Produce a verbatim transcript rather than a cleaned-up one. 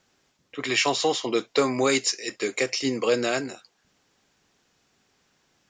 Toutes les chansons sont de Tom Waits et de Kathleen Brennan.